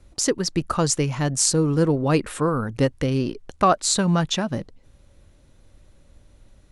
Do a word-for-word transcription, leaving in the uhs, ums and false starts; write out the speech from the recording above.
It was because they had so little white fur that they thought so much of it.